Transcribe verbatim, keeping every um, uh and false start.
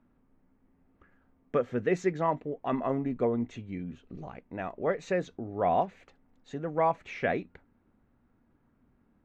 But for this example, I'm only going to use light. Now, where it says raft, see the raft shape?